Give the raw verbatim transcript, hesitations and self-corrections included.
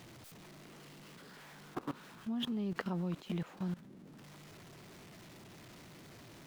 можно игровой телефон